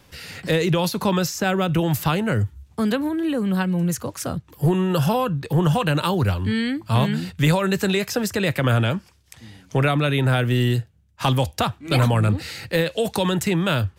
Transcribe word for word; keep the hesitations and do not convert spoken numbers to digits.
Eh, idag så kommer Sarah Dawn Finer. Undrar om hon är lugn och harmonisk också. Hon har, hon har den auran. Mm, ja. mm. Vi har en liten lek som vi ska leka med henne. Hon ramlar in här vid halv åtta den här ja. morgonen. Eh, och om en timme